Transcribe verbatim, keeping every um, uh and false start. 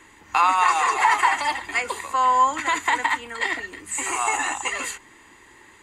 Oh. I fall like Filipino queens. Oh.